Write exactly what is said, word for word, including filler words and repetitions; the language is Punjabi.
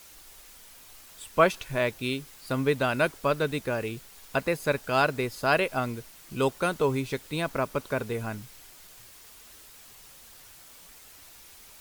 ਸਪਸ਼ਟ ਹੈ ਕਿ ਸੰਵਿਧਾਨਕ ਪਦਅਧਿਕਾਰੀ ਅਤੇ ਸਰਕਾਰ ਦੇ ਸਾਰੇ ਅੰਗ ਲੋਕਾਂ ਤੋਂ ਹੀ ਸ਼ਕਤੀਆਂ ਪ੍ਰਾਪਤ ਕਰਦੇ ਹਨ।